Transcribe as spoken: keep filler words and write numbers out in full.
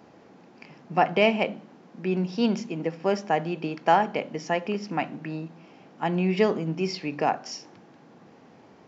but there had been hints in the first study data that the cyclist might be unusual in these regards